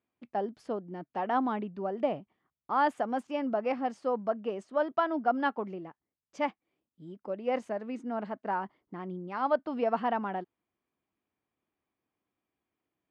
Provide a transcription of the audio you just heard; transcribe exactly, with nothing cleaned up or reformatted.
ತಲುಪ್ಸೋದ್ನ ತಡ ಮಾಡಿದ್ದೂ ಅಲ್ದೇ ಆ ಸಮಸ್ಯೆನ್ ಬಗೆಹರ್ಸೋ ಬಗ್ಗೆ ಸ್ವಲ್ಪನೂ ಗಮ್ನ ಕೊಡ್ಲಿಲ್ಲ. ಛೇ! ಈ ಕೊರಿಯರ್ ಸರ್ವಿಸ್ನೋರ್ ಹತ್ರ ನಾನಿನ್ಯಾವತ್ತೂ ವ್ಯವಹಾರ ಮಾಡಲ್ಲ.